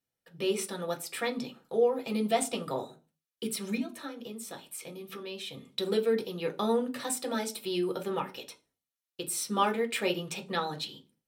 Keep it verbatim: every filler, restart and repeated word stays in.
based on what's trending or an investing goal. It's real-time insights and information delivered in your own customized view of the market. It's smarter trading technology,